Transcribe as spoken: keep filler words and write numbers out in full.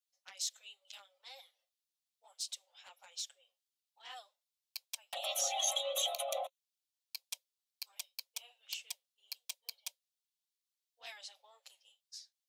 ice cream young man wants to have ice cream. Well, I guess there should be good. Where is a Wonky Dinks?